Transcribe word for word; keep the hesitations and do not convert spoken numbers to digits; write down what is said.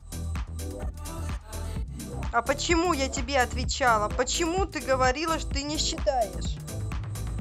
а почему я тебе отвечала, почему ты говорила что ты не считаешь